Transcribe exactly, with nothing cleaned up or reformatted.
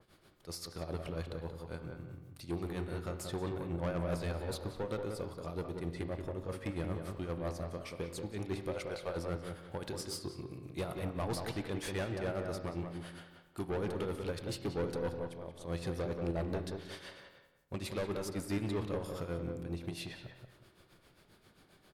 dass gerade vielleicht auch ähm, die junge Generation in neuer Weise herausgefordert ist, auch gerade mit dem Thema Pornografie. Ja. Früher war es einfach schwer zugänglich beispielsweise, heute ist es so, ja, ein Mausklick entfernt, ja, dass man gewollt oder vielleicht nicht gewollt auch manchmal auf solche Seiten landet. Und ich glaube, dass die Sehnsucht auch, ähm, wenn ich mich